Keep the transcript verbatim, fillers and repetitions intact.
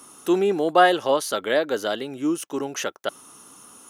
तुमी मोबायल हो सगळ्या गजालींक यूज करूंक शकता